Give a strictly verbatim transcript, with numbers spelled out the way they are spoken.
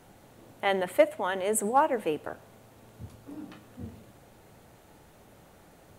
And the fifth one is water vapor.